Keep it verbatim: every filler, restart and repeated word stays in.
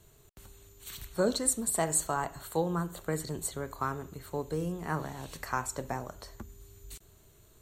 Voters must satisfy a four-month residency requirement before being allowed to cast a ballot.